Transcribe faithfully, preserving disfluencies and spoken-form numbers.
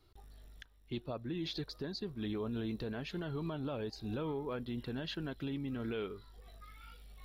He published extensively on international human rights law and international criminal law.